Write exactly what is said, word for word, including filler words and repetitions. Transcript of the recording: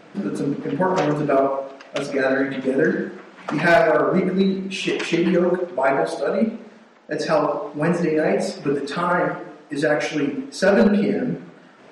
that's important ones about us gathering together. We have our weekly Shady Oak Bible study. That's held Wednesday nights, but the time is actually seven p.m.